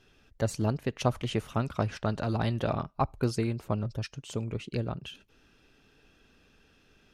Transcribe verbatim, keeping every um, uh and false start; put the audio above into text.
Das landwirtschaftliche Frankreich stand allein da, abgesehen von Unterstützung durch Irland.